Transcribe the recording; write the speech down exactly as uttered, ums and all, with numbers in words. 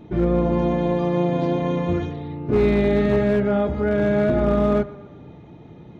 Lord, hear our prayer.